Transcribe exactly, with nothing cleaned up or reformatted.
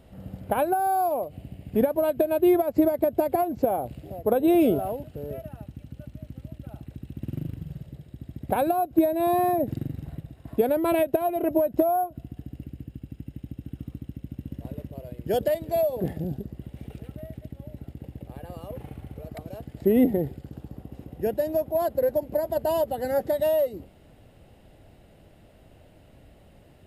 ¡Carlos! Tira por alternativa si ves que está cansa. Por allí. Carlos, ¿tienes? ¿Tienes maneta de repuesto? ¡Yo tengo! Sí. Yo tengo cuatro, he comprado patadas para que no os caguéis.